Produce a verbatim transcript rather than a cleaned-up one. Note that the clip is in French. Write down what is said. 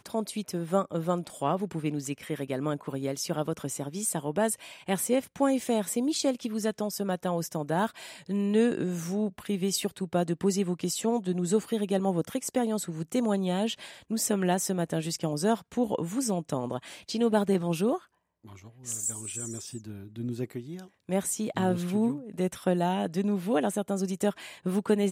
trente-huit vingt vingt-trois. Vous pouvez nous écrire également un courriel sur à votre service arobase r c f point f r. C'est Michel qui vous attend ce matin au standard. Ne vous privez surtout pas de poser vos questions, de nous offrir également votre expérience ou vos témoignages. Nous sommes là ce matin jusqu'à onze heures pour vous entendre. Gino Bardet, bonjour. Bonjour Bérangère, merci de, de nous accueillir. Merci à vous d'être là de nouveau. Alors certains auditeurs vous connaissent